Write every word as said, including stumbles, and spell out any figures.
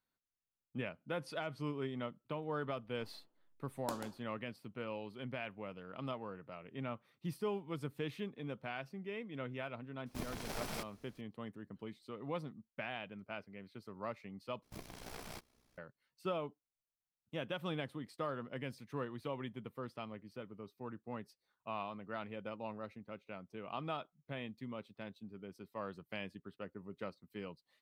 Yeah, that's absolutely, you know, don't worry about this performance, you know, against the Bills in bad weather. I'm not worried about it. You know, he still was efficient in the passing game. You know, he had one hundred nineteen yards and a touchdown, fifteen and twenty-three completion. So it wasn't bad in the passing game. It's just a rushing sub there. So yeah, definitely next week start him against Detroit. We saw what he did the first time, like you said, with those forty points uh, on the ground. He had that long rushing touchdown too. I'm not paying too much attention to this as far as a fantasy perspective with Justin Fields.